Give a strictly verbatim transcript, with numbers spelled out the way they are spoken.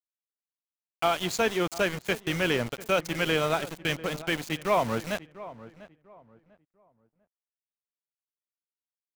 Uh, you say that you're saving fifty million, but thirty million of that is just being put into B B C Drama, isn't it?